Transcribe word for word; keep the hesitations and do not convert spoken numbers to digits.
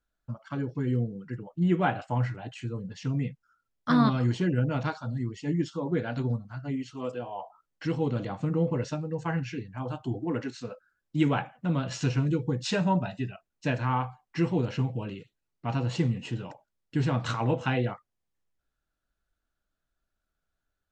那么他就会用这种意外的方式来取走你的生命。那嗯。么有些人呢，他可能有些预测未来的功能，他可以预测掉之后的两分钟或者三分钟发生的事情，然后他躲过了这次意外，那么死神就会千方百计的在他之后的生活里把他的性命取走，就像塔罗牌一样。